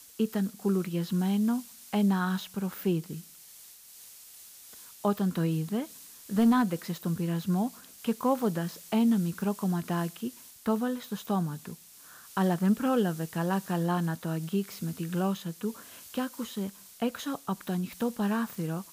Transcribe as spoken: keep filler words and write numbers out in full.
ήταν κουλουριασμένο ένα άσπρο φίδι. Όταν το είδε, δεν άντεξε στον πειρασμό και κόβοντας ένα μικρό κομματάκι το έβαλε στο στόμα του, αλλά δεν πρόλαβε καλά-καλά να το αγγίξει με τη γλώσσα του και άκουσε έξω από το ανοιχτό παράθυρο